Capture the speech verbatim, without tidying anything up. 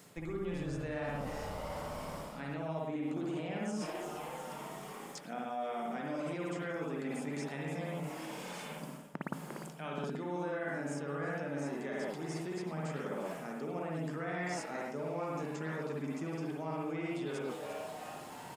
The good news is that I know I'll be in good hands. Uh, I know Hail Trail, they can fix anything. I'll just go there and surrender and I say, guys, please fix my trail. I don't want any cracks. I don't want the trail to be tilted one way. Just